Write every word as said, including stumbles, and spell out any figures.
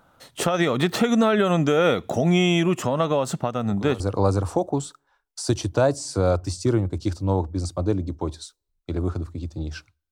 차디, 어제 퇴근하려는데 공의로 전화가 와서 받았는데 лазер-фокус сочетать с тестированием каких-то новых бизнес-моделей, гипотез или выходов в какие-то ниши.